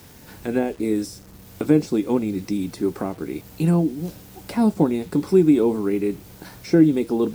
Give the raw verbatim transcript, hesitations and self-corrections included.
and that is eventually owning a deed to a property. You know, California, completely overrated. Sure, you make a little